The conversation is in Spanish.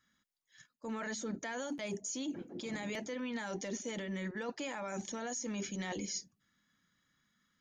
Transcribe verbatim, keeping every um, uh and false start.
Como resultado, Daichi, quien había terminado tercero en el bloque, avanzó a las semifinales.